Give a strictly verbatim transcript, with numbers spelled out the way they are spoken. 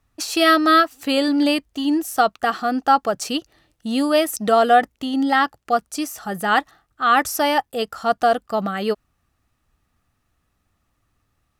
एसियामा, फिल्मले तिन सप्ताहन्तपछि US dollar तिन लाख पच्चिस हजार आठ सय एकहत्तर कमायो।